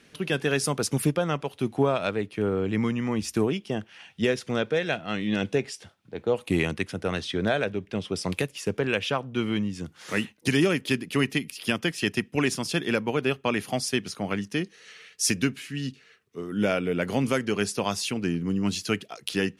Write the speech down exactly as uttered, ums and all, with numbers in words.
Truc intéressant parce qu'on fait pas n'importe quoi avec euh, les monuments historiques. Il y a ce qu'on appelle un, un texte, d'accord, qui est un texte international adopté en soixante-quatre, qui s'appelle la Charte de Venise. Oui. Qui d'ailleurs, qui, qui ont été, qui est un texte qui a été pour l'essentiel élaboré d'ailleurs par les Français, parce qu'en réalité, c'est depuis euh, la, la, la grande vague de restauration des monuments historiques qui a